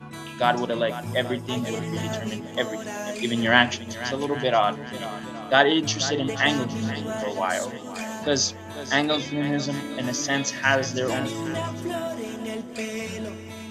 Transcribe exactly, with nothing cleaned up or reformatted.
God would have like everything, would have predetermined everything, even your actions. It's a little bit odd. God is interested in Anglicanism for a while, because Anglicanism, in a sense, has their own